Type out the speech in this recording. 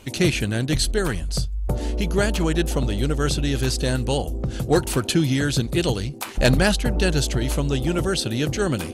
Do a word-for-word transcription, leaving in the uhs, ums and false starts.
education and experience. He graduated from the University of Istanbul, worked for two years in Italy, and mastered dentistry from the University of Germany.